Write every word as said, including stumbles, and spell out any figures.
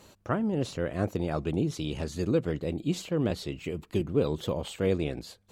Prime Minister Anthony Albanese has delivered an Easter message of goodwill to Australians.